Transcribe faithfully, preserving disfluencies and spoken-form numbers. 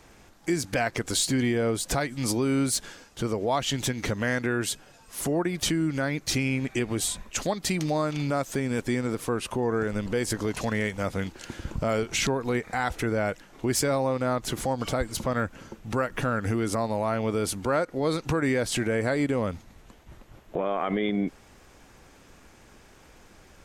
is back at the studios. Titans lose to the Washington Commanders forty-two nineteen. It was twenty-one nothing at the end of the first quarter, and then basically twenty-eight nothing uh, shortly after that. We say hello now to former Titans punter Brett Kern, who is on the line with us. Brett, wasn't pretty yesterday. How you doing? Well, I mean,